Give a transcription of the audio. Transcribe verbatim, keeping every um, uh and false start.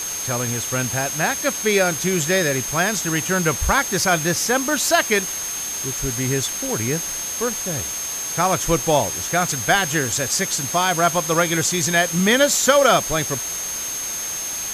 telling his friend Pat McAfee on Tuesday that he plans to return to practice on December second, which would be his fortieth birthday. College football, Wisconsin Badgers at six and five wrap up the regular season at Minnesota, playing for